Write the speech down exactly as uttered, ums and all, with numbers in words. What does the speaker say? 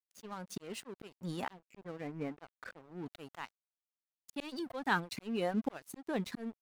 希望结束对离岸居留人员的可恶对待。前英国党成员布尔斯顿称，